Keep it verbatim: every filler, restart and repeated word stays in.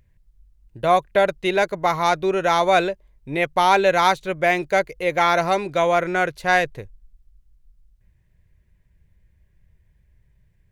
Doctor तिलक बहादुर रावल नेपाल राष्ट्र बैङ्कक एगारहम governor छथि।